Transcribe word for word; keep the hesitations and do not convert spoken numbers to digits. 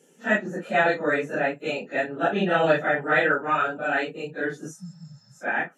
types of categories that I think, and let me know if I'm right or wrong, but I think there's this specs.